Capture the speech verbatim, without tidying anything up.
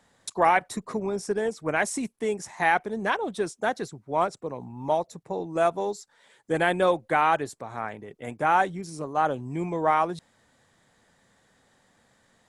subscribe to coincidence. When I see things happening, not on just not just once, but on multiple levels, then I know God is behind it. And God uses a lot of numerology